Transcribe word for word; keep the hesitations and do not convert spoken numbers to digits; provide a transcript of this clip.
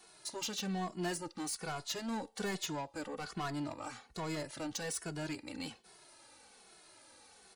Slušat ćemo neznatno skraćenu treću operu Rahmaninova, to je Francesca da Rimini.